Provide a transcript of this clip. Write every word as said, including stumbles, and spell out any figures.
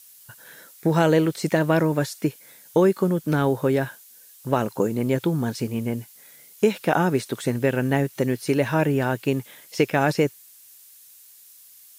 puhallellut sitä varovasti, oikonut nauhoja, valkoinen ja tummansininen, ehkä aavistuksen verran näyttänyt sille harjaakin sekä aset